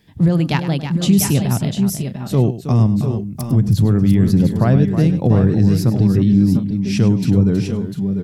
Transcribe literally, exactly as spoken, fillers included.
really get yeah, like really juicy get, about it. Juicy about so, it. um, so um, with this Word Over Years, is it a private thing, or is it something that you show to others?